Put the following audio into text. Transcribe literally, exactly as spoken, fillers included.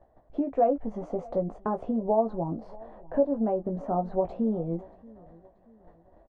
Hugh Draper's assistants, as he was once, could have made themselves what he is.